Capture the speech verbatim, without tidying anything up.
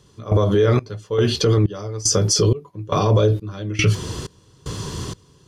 aber während der feuchteren Jahreszeit zurück und bearbeiten heimische